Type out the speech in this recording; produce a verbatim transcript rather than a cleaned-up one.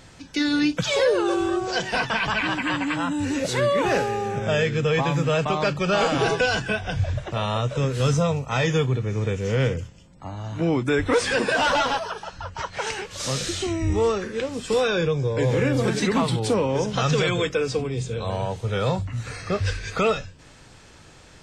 그래. 아이고 너희들도 나랑 똑같구나. 아, 또 여성 아이돌 그룹의 노래를. 아. 뭐, 네, 그렇죠. 뭐 이런 거 좋아요, 이런 거. 네, 노래는 솔직하고 좋죠. 파트 외우고 있다는 소문이 있어요. 아, 그래요? 그, 그럼